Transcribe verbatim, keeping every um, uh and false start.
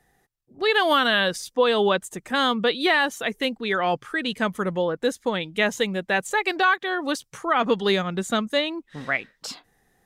We don't want to spoil what's to come, but yes, I think we are all pretty comfortable at this point guessing that that second Doctor was probably onto something. Right.